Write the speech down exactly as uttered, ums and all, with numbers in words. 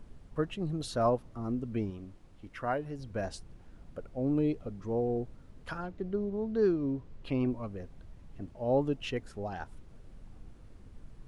Perching himself on the beam, he tried his best, but only a droll cock-a-doodle-doo came of it, and all the chicks laughed.